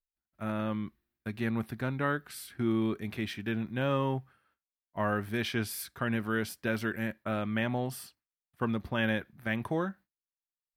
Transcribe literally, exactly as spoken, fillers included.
um, again with the Gundarks, who, in case you didn't know, are vicious, carnivorous desert uh, mammals from the planet Vancor.